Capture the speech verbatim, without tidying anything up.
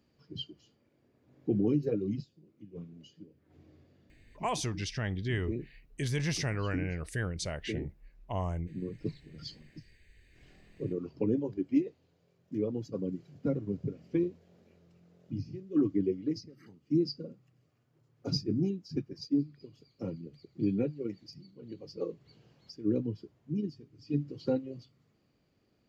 Jesús, como ella lo hizo y lo anunció. Also just trying to do is they're just trying to run an interference action on... Bueno, nos ponemos de pie y vamos a manifestar nuestra fe diciendo lo que la Iglesia confiesa hace mil setecientos años. En el año veinticinco, año pasado, celebramos mil setecientos años